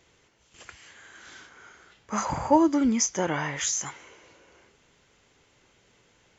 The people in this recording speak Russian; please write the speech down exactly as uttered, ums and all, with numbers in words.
походу не стараешься.